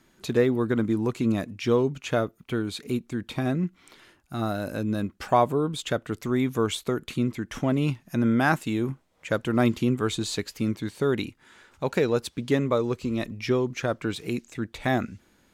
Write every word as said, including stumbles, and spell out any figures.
Today we're going to be looking at Job chapters eight through ten, uh, and then Proverbs chapter three, verse thirteen through twenty, and then Matthew chapter nineteen, verses sixteen through thirty. Okay, let's begin by looking at Job chapters eight through ten.